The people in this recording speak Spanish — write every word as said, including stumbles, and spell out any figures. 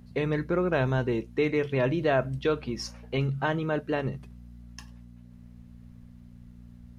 en el programa de telerrealidad Jockeys en Animal Planet.